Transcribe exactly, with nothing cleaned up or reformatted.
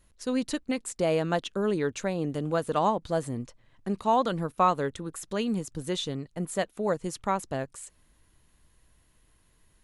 So he took next day a much earlier train than was at all pleasant, and called on her father to explain his position and set forth his prospects.